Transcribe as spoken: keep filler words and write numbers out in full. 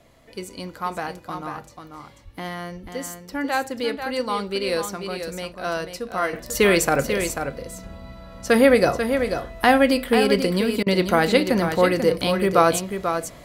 is in combat, in combat or, not. or not. And this and turned this out to be a pretty, to long, be a pretty video, long video, so I'm going to make a two-part two series, out of series out of this. So here we go. So here we go. I already created I already the new Unity project and imported the Angry Bots